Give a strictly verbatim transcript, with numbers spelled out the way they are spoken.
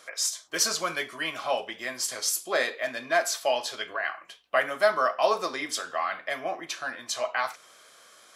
This is when the green hull begins to split and the nuts fall to the ground. By November, all of the leaves are gone and won't return until after